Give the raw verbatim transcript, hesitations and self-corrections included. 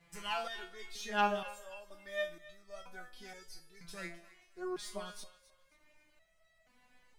And I let a big shout out to all the men who do love their kids and do take their responsibility.